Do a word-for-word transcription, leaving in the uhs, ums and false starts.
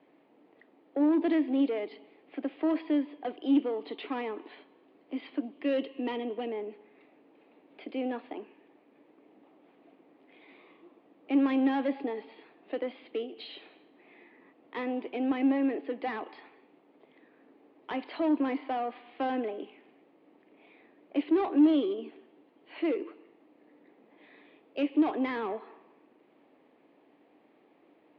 All that is needed for the forces of evil to triumph is for good men and women to do nothing. In my nervousness for this speech, and in my moments of doubt, I've told myself firmly, if not me, who? If not now,